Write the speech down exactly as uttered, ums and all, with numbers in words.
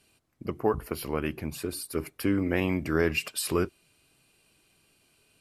The port facility consists of two main dredged slips.